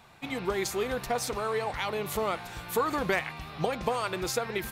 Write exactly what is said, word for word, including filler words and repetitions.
Race leader Tesserario out in front. Further back, Mike Bond in the seventy-four.